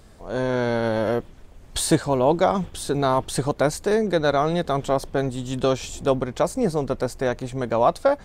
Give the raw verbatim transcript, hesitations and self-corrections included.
psychologa na psychotesty. Generalnie tam trzeba spędzić dość dobry czas. Nie są te testy jakieś mega łatwe,